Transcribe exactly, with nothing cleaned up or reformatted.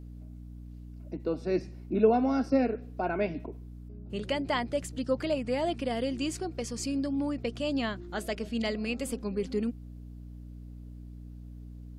Entonces, y lo vamos a hacer para México. El cantante explicó que la idea de crear el disco empezó siendo muy pequeña, hasta que finalmente se convirtió en un